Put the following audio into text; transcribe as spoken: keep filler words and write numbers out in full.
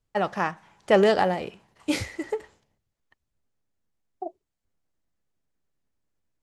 หรอกค่ะจะเลือกอะไร